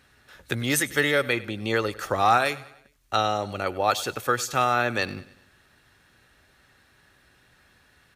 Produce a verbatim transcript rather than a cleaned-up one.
The music video made me nearly cry um, when I watched it the first time, and